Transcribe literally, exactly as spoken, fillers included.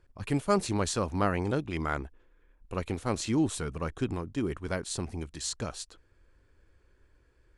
I can fancy myself marrying an ugly man, but I can fancy also that I could not do it without something of disgust.